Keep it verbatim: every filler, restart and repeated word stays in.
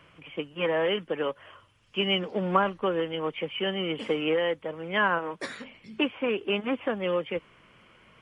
que se quiera de él, pero tienen un marco de negociación y de seriedad determinado. Ese, en esa negociación